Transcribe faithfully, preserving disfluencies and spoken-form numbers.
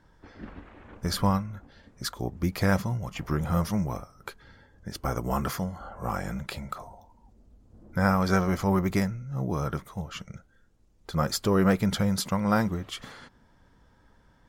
This one is called Be Careful What You Bring Home From Work. It's by the wonderful Ryan Kinkle. Now, as ever before we begin, a word of caution. Tonight's story may contain strong language.